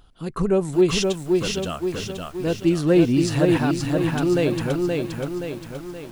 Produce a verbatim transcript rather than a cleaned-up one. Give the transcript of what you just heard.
I could have wished, could have wished, said the doctor, said the doctor, that these ladies had had had to later, later, later, later.